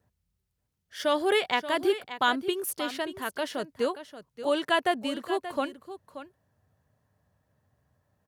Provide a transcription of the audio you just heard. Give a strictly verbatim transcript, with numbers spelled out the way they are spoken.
শহরে একাধিক pumping station থাকা সত্ত্বেও কলকাতা দীর্ঘক্ষণ